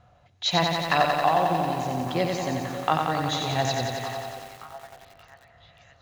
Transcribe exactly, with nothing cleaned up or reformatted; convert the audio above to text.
Check out all the amazing gifts and offerings she has for